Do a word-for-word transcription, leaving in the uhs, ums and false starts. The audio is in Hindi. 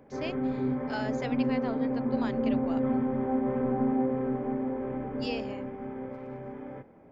से सेवेंटी फाइव थाउजेंड तक तो मान के रखो आप। ये है